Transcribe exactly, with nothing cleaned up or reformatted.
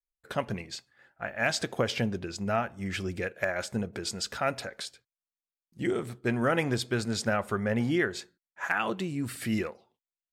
companies, I asked a question that does not usually get asked in a business context. You have been running this business now for many years. How do you feel?